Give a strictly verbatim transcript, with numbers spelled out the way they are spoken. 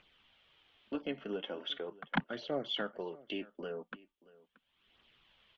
Looking through the telescope, I saw a circle of deep blue.